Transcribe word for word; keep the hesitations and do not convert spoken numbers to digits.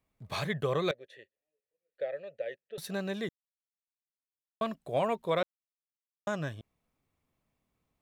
ଭାରି ଡର ଲାଗୁଛି, କାରଣ ଦାୟିତ୍ୱ ସିନା ନେଲି, ବର୍ତ୍ତମାନ କ'ଣ କରାଯିବ ଜଣା ନାହିଁ।